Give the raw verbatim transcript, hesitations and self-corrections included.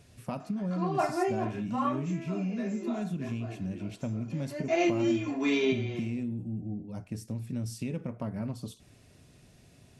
De fato, não é uma necessidade. E hoje em dia o mundo é muito mais urgente, né? A gente está muito mais preocupado em ter o, o- a questão financeira para pagar nossas